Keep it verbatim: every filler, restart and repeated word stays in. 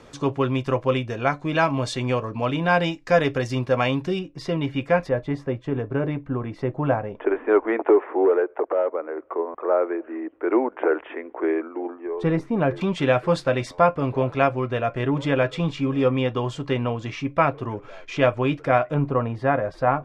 Scopul mitropolit de L'Aquila, Monsignorul Molinari, care prezintă mai întâi semnificația acestei celebrări pluriseculare. Celestino V fu eletto papa nel conclave di Perugia il cinque luglio. Celestin al cincilea a fost ales papă în conclavul de la Perugia la cinci iulie o mie două sute nouăzeci și patru și a voit ca întronizarea sa